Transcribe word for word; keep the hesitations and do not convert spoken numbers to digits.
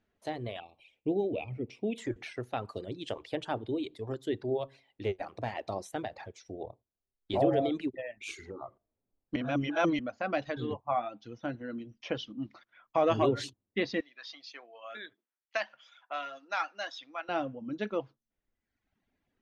在内啊，如果我要是出去吃饭，可能一整天差不多，也就是最多两百到三百泰铢，也就人民币五十了。明白，明白，明白。三百泰铢的话，折算成人民币确实，嗯，好的，好的，谢谢你的信息，我，但呃，那那行吧，那我们这个